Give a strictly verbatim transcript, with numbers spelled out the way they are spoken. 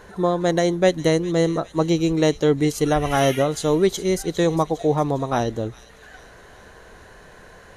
mo, may na-invite din, may magiging letter B sila mga idol. So which is ito yung makukuha mo mga idol.